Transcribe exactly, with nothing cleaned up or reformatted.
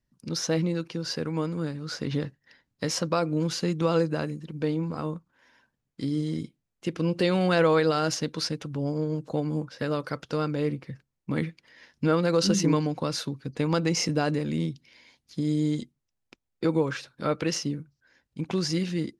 no cerne do que o ser humano é, ou seja, essa bagunça e dualidade entre bem e mal. E, tipo, não tem um herói lá cem por cento bom como, sei lá, o Capitão América. Mas não é um negócio assim, Uhum. mamão com açúcar. Tem uma densidade ali que eu gosto, eu aprecio. Inclusive,